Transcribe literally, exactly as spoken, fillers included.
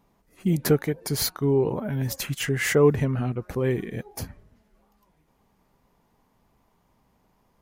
He took it to school and his teacher showed him how to play it.